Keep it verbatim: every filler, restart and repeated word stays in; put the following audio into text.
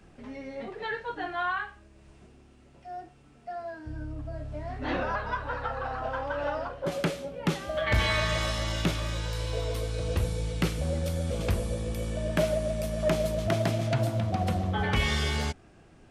Åken, har du fått den da?